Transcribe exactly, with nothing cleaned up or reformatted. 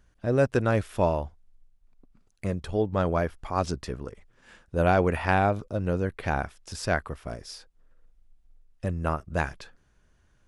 I let the knife fall and told my wife positively that I would have another calf to sacrifice, and not that.